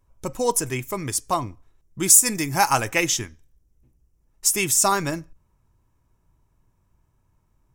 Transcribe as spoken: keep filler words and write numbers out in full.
purportedly from Miss Peng, rescinding her allegation. Steve Simon,